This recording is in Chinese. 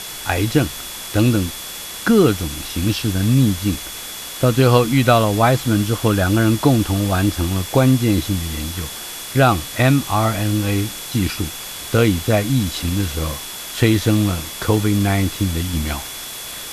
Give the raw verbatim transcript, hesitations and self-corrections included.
癌症等等各种形式的逆境，到最后遇到了 Weissman 之后，两个人共同完成了关键性的研究，让 M R N A 技术得以在疫情的时候催生了 COVID 十九 的疫苗。